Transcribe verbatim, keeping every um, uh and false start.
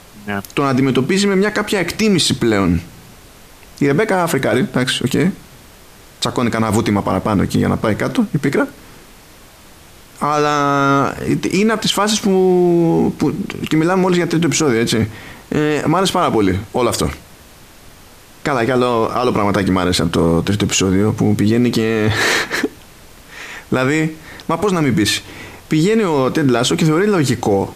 Ναι. Τον αντιμετωπίζει με μια κάποια εκτίμηση πλέον. Η Ρεμπέκα φρικάρει, εντάξει, οκ. Okay. Τσακώνει κανένα βούτυμα παραπάνω εκεί για να πάει κάτω, η πίκρα. Αλλά είναι από τις φάσεις που, που και μιλάμε μόλις για τρίτο επεισόδιο, έτσι. Ε, μ' άρεσε πάρα πολύ όλο αυτό. Καλά, και άλλο, άλλο πραγματάκι μ' άρεσε από το τρίτο επεισόδιο που πηγαίνει και... δηλαδή, μα πώς να μην πεις. Πηγαίνει ο Τεντ Λάσο και θεωρεί λογικό